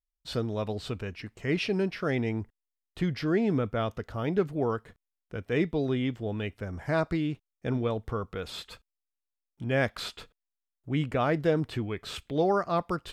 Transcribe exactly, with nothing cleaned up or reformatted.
and levels of education and training to dream about the kind of work that they believe will make them happy and well-purposed. Next, we guide them to explore opportunities